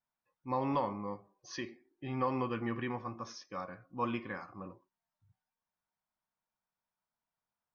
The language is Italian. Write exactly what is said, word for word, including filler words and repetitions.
Ma un nonno, sì, il nonno del mio primo fantasticare, volli crearmelo.